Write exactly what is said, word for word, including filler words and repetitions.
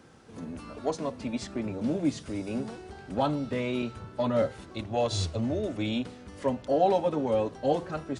It was not T V screening, a movie screening, One Day on Earth. It was a movie from all over the world, all countries